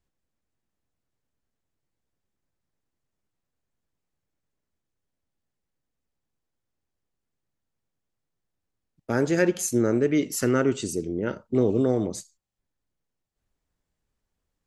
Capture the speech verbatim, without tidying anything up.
Bence her ikisinden de bir senaryo çizelim ya. Ne olur ne olmaz.